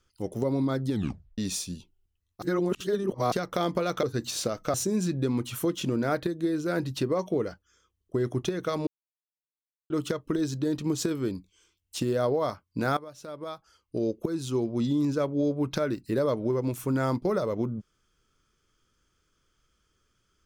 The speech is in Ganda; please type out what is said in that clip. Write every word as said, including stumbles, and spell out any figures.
okuva mu magye mu isi. Akero mwekeri kya Kampala Kathe Kisaka asinzidde mu kifo kino n'ategeeza nti kye bakola kwe kuteeka mu kya President Museveni kye yawa n'abasaba okwezza obuyinza bw'obutale era babuwe bamufuna mpola babudde